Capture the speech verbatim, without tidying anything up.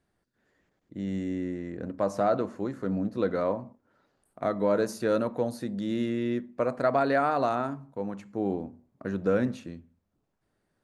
E ano passado eu fui, foi muito legal. Agora esse ano eu consegui para trabalhar lá como tipo ajudante.